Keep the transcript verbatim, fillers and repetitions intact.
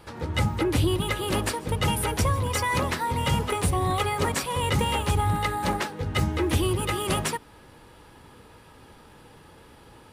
धीरे धीरे चुपके से चोरी जाए हर इंतजार मुझे तेरा, धीरे धीरे चुप